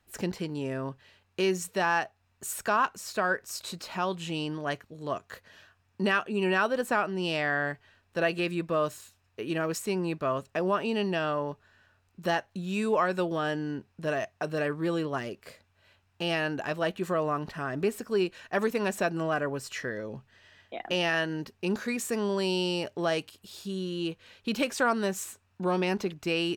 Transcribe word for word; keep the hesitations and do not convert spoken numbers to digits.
continue is that Scott starts to tell Jean, like, look, now, you know, now that it's out in the air that I gave you both, you know, I was seeing you both, I want you to know that you are the one that I, that I really like. And I've liked you for a long time. Basically, everything I said in the letter was true. Yeah. And increasingly, like, he, he takes her on this romantic date